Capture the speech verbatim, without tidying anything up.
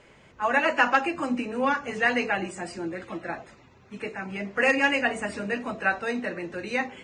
Ahora la etapa que continúa es la legalización del contrato y que también previa legalización del contrato de interventoría